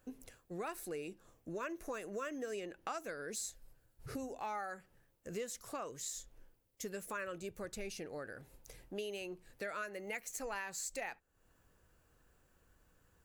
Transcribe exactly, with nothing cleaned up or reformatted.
roughly one point one million others who are this close to the final deportation order, meaning they're on the next to last step.